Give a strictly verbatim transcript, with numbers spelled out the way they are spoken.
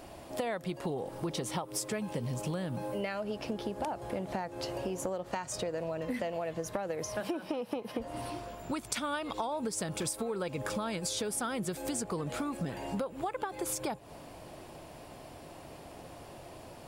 therapy pool, which has helped strengthen his limb. Now he can keep up. In fact, he's a little faster than one of, than one of his brothers. With time, all the center's four-legged clients show signs of physical improvement. But what about the skeptics?